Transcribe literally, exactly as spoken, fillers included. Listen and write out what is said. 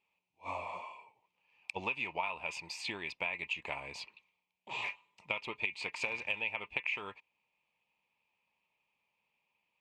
Whoa. Olivia Wilde has some serious baggage, you guys. That's what page six says, and they have a picture